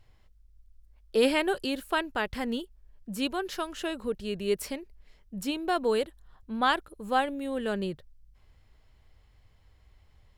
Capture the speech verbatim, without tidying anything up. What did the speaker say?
এ হেন ইরফান পাঠানই জীবন সংশয় ঘটিয়ে দিয়েছেন জিম্বাবোয়ের মার্ক ভারমিউলনের